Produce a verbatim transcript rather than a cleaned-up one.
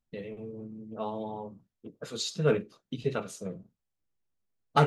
えー、ああ、そう知ってたり、言ってたんですね。あ、